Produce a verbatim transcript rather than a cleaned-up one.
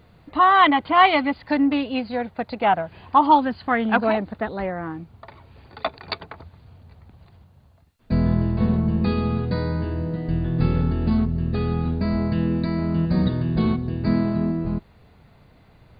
Pon, I tell you, this couldn't be easier to put together. I'll hold this for you and you okay. go ahead and put that layer on.